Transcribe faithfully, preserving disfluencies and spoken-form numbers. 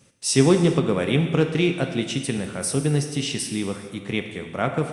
Сегодня поговорим про три отличительных особенности счастливых и крепких браков